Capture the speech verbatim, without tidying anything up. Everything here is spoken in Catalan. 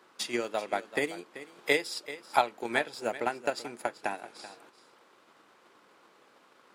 La del bacteri és el comerç de plantes infectades.